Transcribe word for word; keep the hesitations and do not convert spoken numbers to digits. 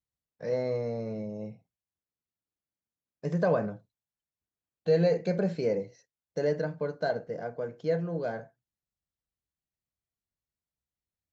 Eh, este está bueno. Tele- ¿qué prefieres? ¿Teletransportarte a cualquier lugar